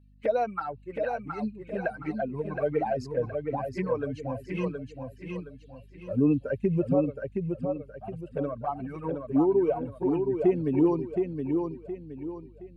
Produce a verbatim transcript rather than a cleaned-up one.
كلام مع وكيل اللاعبين، وكيل اللاعبين قال لهم الراجل عايز كذا، الراجل عايزين ولا مش موافقين ولا مش موافقين ولا مش موافقين قالوا له انت اكيد بتهرب، انت اكيد بتهرب، انت اكيد بتتكلم أربعة مليون يورو، يعني ميتين مليون ميتين مليون ميتين مليون